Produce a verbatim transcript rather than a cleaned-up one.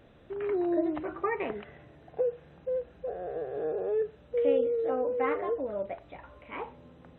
Because it's recording. Okay, so back up a little bit, Joe, okay?